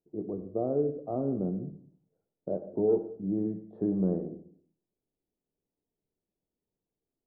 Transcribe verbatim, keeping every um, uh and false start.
It was those omens that brought you to me.